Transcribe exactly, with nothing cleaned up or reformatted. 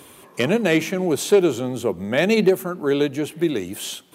In a nation with citizens of many different religious beliefs,